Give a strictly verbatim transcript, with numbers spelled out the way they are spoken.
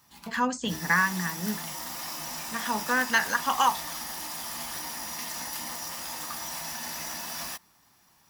เข้าสิงร่างนั้น แล้วเขาก็ แล้ว แล้วเขาออก